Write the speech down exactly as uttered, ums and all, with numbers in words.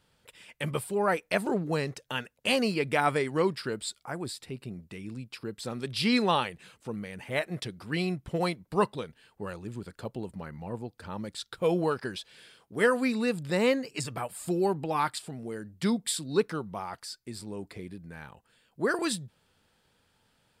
And before I ever went on any agave road trips, I was taking daily trips on the G-Line from Manhattan to Greenpoint, Brooklyn, where I live with a couple of my Marvel Comics co-workers. Where we lived then is about four blocks from where Duke's Liquor Box is located now. Where was